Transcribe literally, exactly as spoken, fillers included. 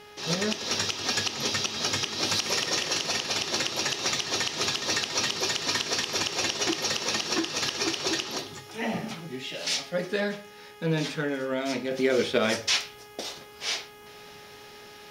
Yeah. Just shut it off right there, and then turn it around and get the other side.